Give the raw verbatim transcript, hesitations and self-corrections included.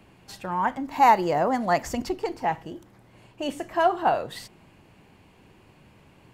Restaurant and Patio in Lexington, Kentucky. He's a co-host.